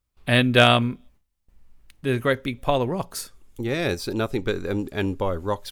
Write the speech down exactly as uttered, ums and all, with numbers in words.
And um, there's a great big pile of rocks. Yeah, it's nothing but, and, and by rocks,